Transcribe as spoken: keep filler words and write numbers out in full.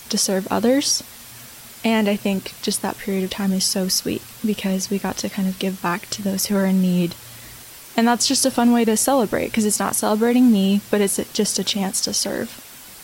to serve others. And I think just that period of time is so sweet because we got to kind of give back to those who are in need. And that's just a fun way to celebrate because it's not celebrating me, but it's just a chance to serve.